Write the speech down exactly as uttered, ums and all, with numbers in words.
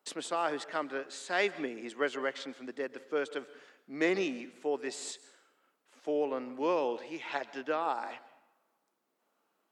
This Messiah who's come to save me, his resurrection from the dead, the first of many for this fallen world, he had to die.